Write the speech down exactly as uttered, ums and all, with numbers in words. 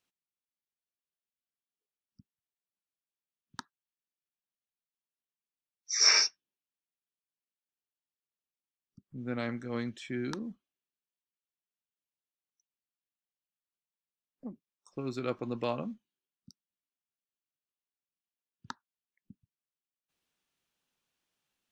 And then I'm going to close it up on the bottom.